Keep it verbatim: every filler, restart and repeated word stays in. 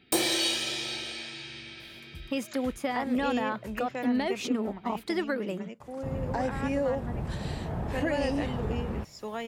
His daughter, Nona, got emotional after the ruling. I feel free.